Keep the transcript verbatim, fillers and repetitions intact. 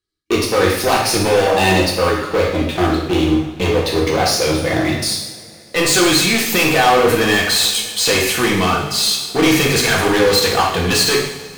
it's very flexible and it's very quick in terms of being able to address those variants. And so as you think out over the next, say, three months, what do you think is kind of a realistic, optimistic